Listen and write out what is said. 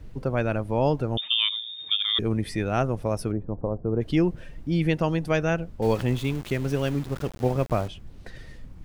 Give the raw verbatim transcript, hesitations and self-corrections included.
volta, vai dar a volta, vão a universidade, vão falar sobre isto, vão falar sobre aquilo, e eventualmente vai dar ou arranjinho, que é, mas ele é muito bom rapaz.